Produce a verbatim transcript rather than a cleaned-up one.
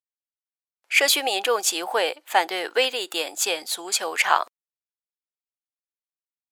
社区民众集会反对威力点建足球场。